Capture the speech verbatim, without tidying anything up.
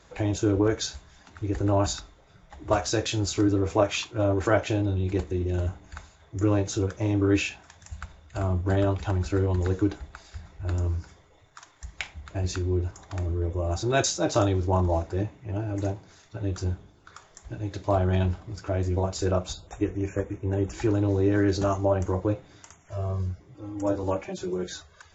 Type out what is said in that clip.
transfer works. You get the nice black sections through the reflection, uh, refraction, and you get the uh, brilliant sort of amberish uh, brown coming through on the liquid, um, as you would on the real glass. And that's that's only with one light there. You know, I don't don't need to don't need to play around with crazy light setups to get the effect that you need to fill in all the areas that aren't lighting properly. Um, the way the light transfer works